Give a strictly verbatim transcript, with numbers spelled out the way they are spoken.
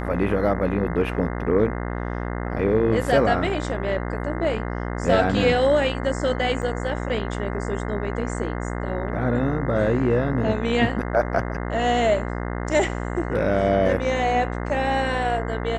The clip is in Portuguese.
ali, jogava ali dois controles. Aí eu, Exatamente, sei lá. A minha época também. Só é, que né? eu ainda sou dez anos à frente, né? Que eu sou de noventa e seis. Então... Caramba, aí é, né? Na minha... é... é. Na minha época... Na minha